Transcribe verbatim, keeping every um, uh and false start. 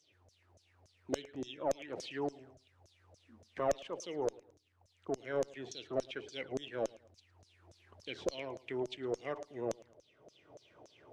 make me all of you gods of the world who have this as much as that we have. It's all due to your hard work.